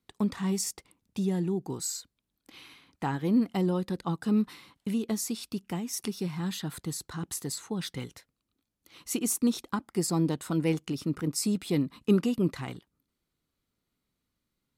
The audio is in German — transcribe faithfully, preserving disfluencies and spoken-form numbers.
und heißt Dialogus. Darin erläutert Ockham, wie er sich die geistliche Herrschaft des Papstes vorstellt. Sie ist nicht abgesondert von weltlichen Prinzipien, im Gegenteil.